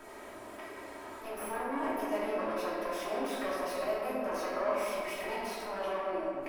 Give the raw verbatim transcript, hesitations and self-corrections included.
Informa que tenim les actuacions que es desprenguen dels acords subscrits amb els alumnes.